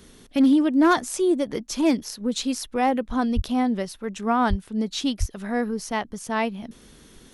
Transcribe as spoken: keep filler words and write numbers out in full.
And he would not see that the tints which he spread upon the canvas were drawn from the cheeks of her who sat beside him.